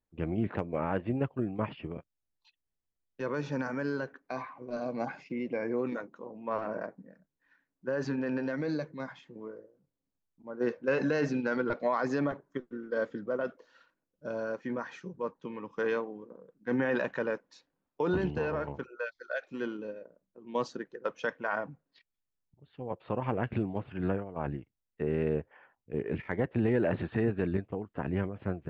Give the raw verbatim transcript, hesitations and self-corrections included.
جميل. طب عايزين ناكل المحشي بقى. يا باشا نعمل لك احلى محشي لعيونك هما يعني. لازم ن- نعمل لك محشي و- امال ايه، لا- لازم نعمل لك واعزمك في ال- في البلد. آه، في محشي وبط وملوخيه وجميع الاكلات. قول لي انت ايه رايك في الله. ال- في الاكل ال- المصري كده بشكل عام. بص، هو بصراحة الأكل المصري لا يعلى عليه. آه، آه، الحاجات اللي هي الأساسية زي اللي أنت قلت عليها، مثلا